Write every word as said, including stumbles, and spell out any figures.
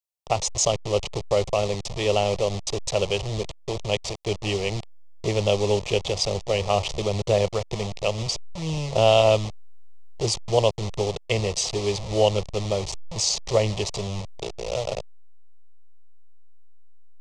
past the psychological profiling to be allowed onto television, which of course makes it good viewing, even though we'll all judge ourselves very harshly when the day of reckoning comes. Mm. Um, there's one of them called Innes, who is one of the most the strangest and uh,